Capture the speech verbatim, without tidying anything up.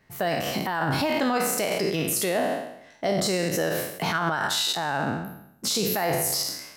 I think, um, had the most stacked against her in terms of how much um, she faced